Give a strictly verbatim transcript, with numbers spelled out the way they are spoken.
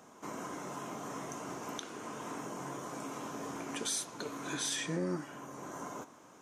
Just got this here.